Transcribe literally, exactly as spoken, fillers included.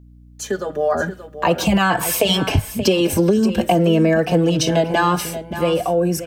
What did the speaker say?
to the war. To the war. I cannot I thank cannot Dave Loop Dave and the American Legion enough. enough. They always